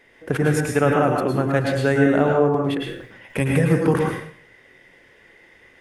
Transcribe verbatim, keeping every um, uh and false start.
ده في ناس كتيرة طالعة بتقول ما كانش زي الأول ومش كان جامد برضه.